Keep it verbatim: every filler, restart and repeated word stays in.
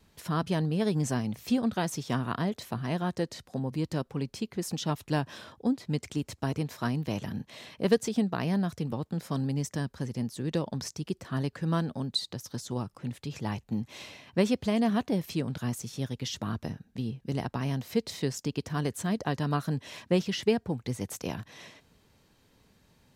Fabian Mehringsein, vierunddreißig Jahre alt, verheiratet, promovierter Politikwissenschaftler und Mitglied bei den Freien Wählern. Er wird sich in Bayern nach den Worten von Ministerpräsident Söder ums Digitale kümmern und das Ressort künftig leiten. Welche Pläne hat der vierunddreißigjährige Schwabe? Wie will er Bayern fit fürs digitale Zeitalter machen? Welche Schwerpunkte setzt er?